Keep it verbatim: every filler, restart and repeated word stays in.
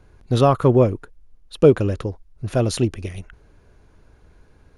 Nazarka woke, spoke a little, and fell asleep again.